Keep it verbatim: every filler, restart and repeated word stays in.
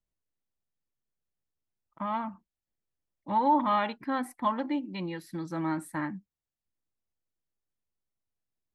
Aa, o harika. Sporla da ilgileniyorsun o zaman sen.